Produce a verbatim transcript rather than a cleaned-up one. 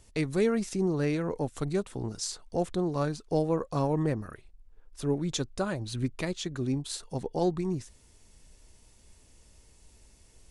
A very thin layer of forgetfulness often lies over our memory, through which at times we catch a glimpse of all beneath.